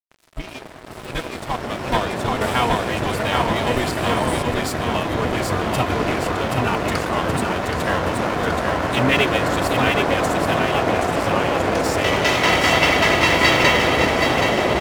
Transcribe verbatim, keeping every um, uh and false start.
we whenever we talk about cars, no matter how our age is now, we always know, we always love, or at least tell the producer to not do cars, not do terrible, not do terrible. In many ways, just finding best design, best design is the same.